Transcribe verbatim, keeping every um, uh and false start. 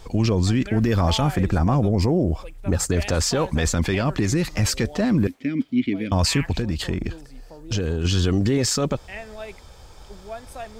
aujourd'hui au Dérangeant. Philippe Lamar, bonjour. Merci de l'invitation. Bien, ça me fait grand plaisir. Est-ce que tu aimes le terme irrévérencieux pour te décrire? Je, j'aime bien ça.